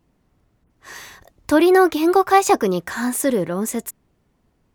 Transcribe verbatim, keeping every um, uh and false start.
鳥の言語解釈に関する論説